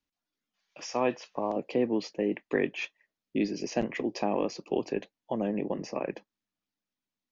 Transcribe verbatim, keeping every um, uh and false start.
A side-spar cable-stayed bridge uses a central tower supported on only one side.